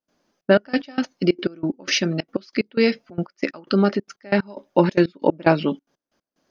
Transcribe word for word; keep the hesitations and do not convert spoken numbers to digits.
Velká část editorů ovšem neposkytuje funkci automatického ohřezu obrazu.